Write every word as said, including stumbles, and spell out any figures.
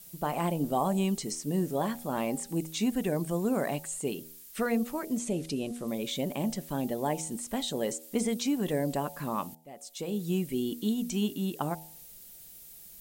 by adding volume to smooth laugh lines with Juvederm Volure X C. For important safety information and to find a licensed specialist, visit Juvederm dot com. That's J U V E D E R